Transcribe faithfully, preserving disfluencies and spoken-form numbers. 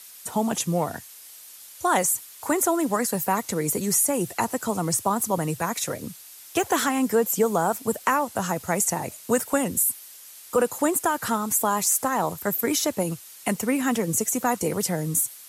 so much more. Plus, Quince only works with factories that use safe, ethical, and responsible manufacturing. Get the high-end goods you'll love without the high price tag with Quince. Go to quince.com slash style for free shipping and three sixty-five day returns.